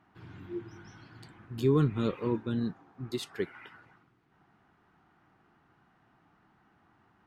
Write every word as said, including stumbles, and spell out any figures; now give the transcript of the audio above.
Given her urban district.